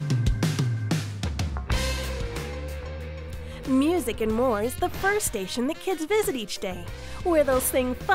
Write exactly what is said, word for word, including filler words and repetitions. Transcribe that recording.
Music and More is the first station that kids visit each day, where they'll sing fun